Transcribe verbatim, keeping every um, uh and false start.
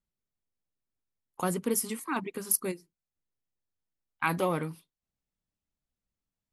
Quase preço de fábrica, essas coisas. Adoro.